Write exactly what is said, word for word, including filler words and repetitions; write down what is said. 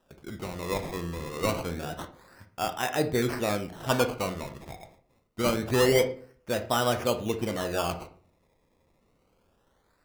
Dan Russell, Russell match. Uh, I, I based on how much fun was on the call. Did I enjoy it? Did I find myself looking at my watch?